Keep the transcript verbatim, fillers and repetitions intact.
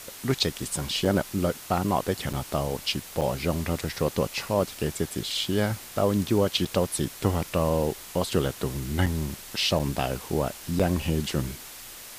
lúc chạy kỳ sang xia nè lợi ba nọ tới chờ nó tàu chỉ bỏ rong ra rồi số tuổi cho thì cái gì xia tàu vua chỉ tàu chỉ tua tàu Australia tụ năng sòng đại hoa yang hề chuẩn